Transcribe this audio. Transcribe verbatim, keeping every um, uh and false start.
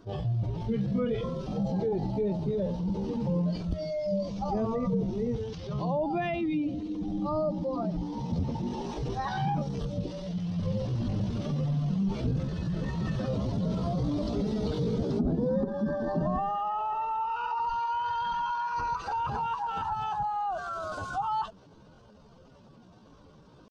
Good footage. Good, good, good. Yeah, leave it, leave it. Oh, baby. Oh, boy.